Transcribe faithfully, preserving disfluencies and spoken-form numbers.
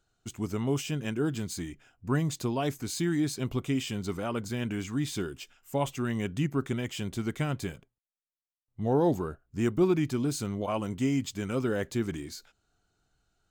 with emotion and urgency, brings to life the serious implications of Alexander's research, fostering a deeper connection to the content. Moreover, the ability to listen while engaged in other activities